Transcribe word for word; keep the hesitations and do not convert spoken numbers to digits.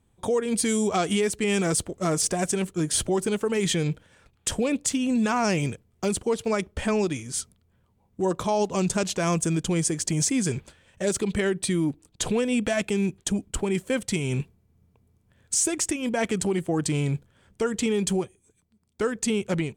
according to uh, E S P N uh, sp- uh, stats and like, sports and information, twenty-nine unsportsmanlike penalties were called on touchdowns in the twenty sixteen season, as compared to twenty back in twenty fifteen, sixteen back in twenty fourteen, thirteen in twenty thirteen. I mean,